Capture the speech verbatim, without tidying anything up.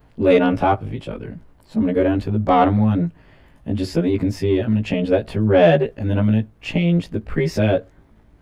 laid on top of each other. So I'm going to go down to the bottom one, and just so that you can see, I'm going to change that to red, and then I'm going to change the preset